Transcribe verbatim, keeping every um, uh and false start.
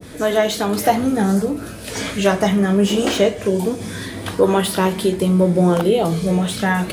Nós já estamos terminando, já terminamos de encher tudo. Vou mostrar aqui, tem bombom ali, ó. Vou mostrar